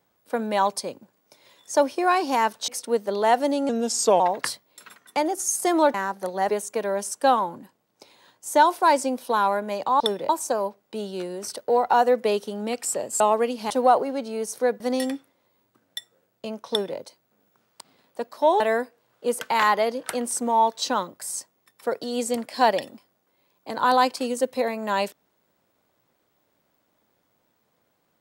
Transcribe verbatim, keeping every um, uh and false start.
from melting. So here I have mixed with the leavening and the salt, and it's similar to have the leavened biscuit or a scone. Self-rising flour may also be used or other baking mixes. Already have to what we would use for leavening included. The cold butter is added in small chunks for ease in cutting, and I like to use a paring knife.